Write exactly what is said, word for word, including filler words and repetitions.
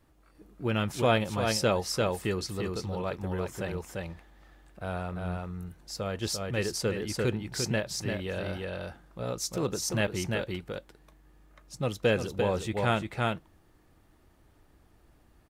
when I'm flying it myself, it feels a little bit more like the real thing. Um, um, so I just so I made just it so made that you so couldn't, you couldn't snap, snap the, uh, the uh, well, it's still well, a bit it's snappy, snappy, but, but it's not as bad as it was. You can't, you can't